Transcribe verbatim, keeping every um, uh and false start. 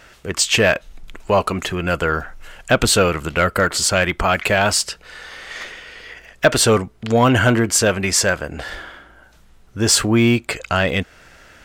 It's Chet. Welcome to another episode of the Dark Art Society podcast. Episode one hundred seventy-seven. This week, I...